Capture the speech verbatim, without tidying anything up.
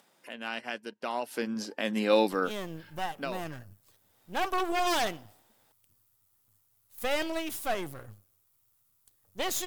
And I had the Dolphins and the over. In that no. manner. Number one, family favor. This